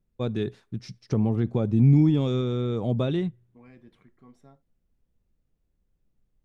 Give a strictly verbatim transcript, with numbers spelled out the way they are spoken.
Quoi, des... tu, tu as mangé quoi? Des nouilles euh, emballées? Ouais, des trucs comme ça.